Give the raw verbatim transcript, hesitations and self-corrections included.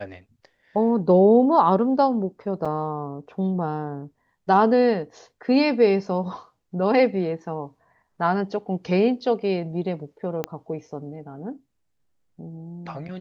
나는. 어, 너무 아름다운 목표다. 정말. 나는 그에 비해서, 너에 비해서, 나는 조금 개인적인 미래 목표를 갖고 있었네, 나는. 음, 당연히